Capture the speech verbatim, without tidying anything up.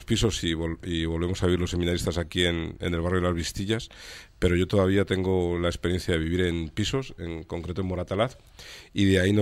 pisos y, vol y volvemos a vivir los seminaristas aquí en, en el barrio de Las Vistillas, pero yo todavía tengo la experiencia de vivir en pisos, en concreto en Moratalaz, y de ahí nos